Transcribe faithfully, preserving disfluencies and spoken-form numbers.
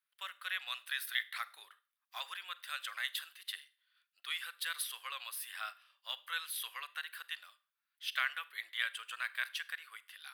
ସମ୍ପର୍କରେ ମନ୍ତ୍ରୀ ଶ୍ରୀ ଠାକୁର ଆହୁରି ମଧ୍ୟ ଜଣାଇଛନ୍ତି ଯେ ଦୁଇ ହଜାର ଷୋହଳ ମସିହା ଅପ୍ରେଲ ଷୋହଳ ତାରିଖ ଦିନ ଷ୍ଟାଣ୍ଡ ଅପ୍ ଇଣ୍ଡିଆ ଯୋଜନା କାର୍ଯ୍ୟକାରୀ ହୋଇଥିଲା।